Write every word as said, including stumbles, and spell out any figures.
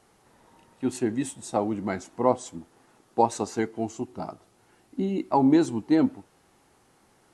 que o serviço de saúde mais próximo possa ser consultado. E, ao mesmo tempo,